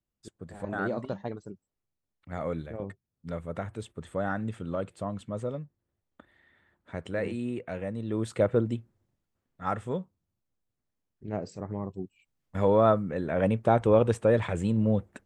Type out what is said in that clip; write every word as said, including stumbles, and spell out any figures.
سبوتيفاي يعني ايه اكتر عندي، حاجه مثلا؟ هقول اه. لك. لو فتحت سبوتيفاي عندي في اللايك سونجز مثلا، مم. هتلاقي اغاني لويس كابل. عارفه؟ لا الصراحه ما اعرفوش. هو الاغاني بتاعته واخده ستايل حزين موت.